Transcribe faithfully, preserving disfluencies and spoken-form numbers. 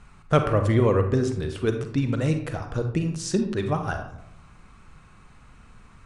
Her bravura business with the Demon Egg Cup had been simply vile.